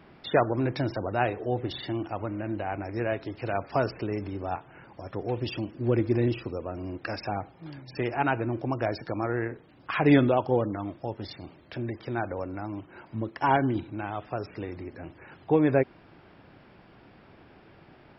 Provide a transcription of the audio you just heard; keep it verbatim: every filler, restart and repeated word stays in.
shi a gwamnatinsa ba za a yi ofishin abin nan da Najeriya ke kira first lady ba, wato ofishin uwar gidan shugaban kasa. Sai ana ganin kuma gashi kamar har yanzu akwai wannan ofishin tunda kina da wannan mukami na first lady din. Ko me